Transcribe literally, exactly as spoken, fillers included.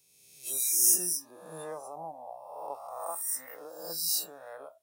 Je saisis vraiment additionnel.